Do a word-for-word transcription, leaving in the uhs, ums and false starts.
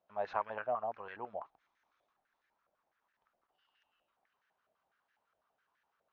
Más o menos no, no, por el humo.